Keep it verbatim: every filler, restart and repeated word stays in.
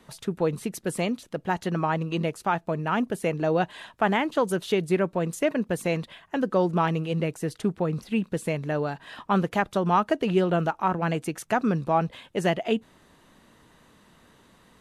two point six percent. The platinum mining index five point nine percent lower. Financials have shed zero point seven percent and the gold mining index is two point three percent lower. On the capital market, the yield on the R one eighty-six government bond is at eight